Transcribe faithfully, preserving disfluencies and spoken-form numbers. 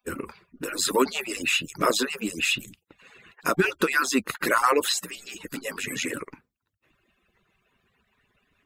Byl, byl zvonivější, mazlivější a byl to jazyk království, v němž žil.